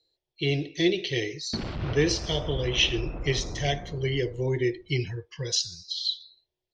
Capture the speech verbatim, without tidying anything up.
In any case, this appellation is tactfully avoided in her presence.